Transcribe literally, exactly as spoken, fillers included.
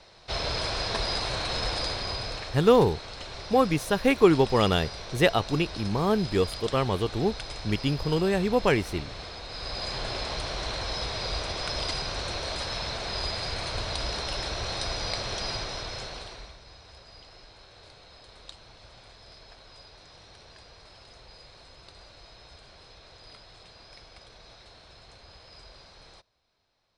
Hello! মই বিশ্বাসেই কৰিব পৰা নাই যে আপুনি ইমান ব্যস্ততাৰ মাজতো মিটিংখনলৈ আহিব পাৰিছিল।